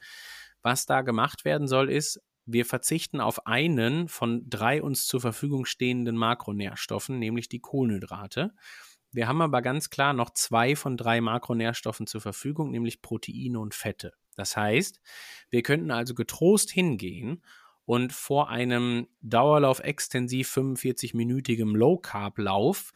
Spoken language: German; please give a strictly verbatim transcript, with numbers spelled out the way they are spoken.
Was da gemacht werden soll, ist, wir verzichten auf einen von drei uns zur Verfügung stehenden Makronährstoffen, nämlich die Kohlenhydrate. Wir haben aber ganz klar noch zwei von drei Makronährstoffen zur Verfügung, nämlich Proteine und Fette. Das heißt, wir könnten also getrost hingehen und vor einem Dauerlauf extensiv fünfundvierzig-minütigem Low-Carb-Lauf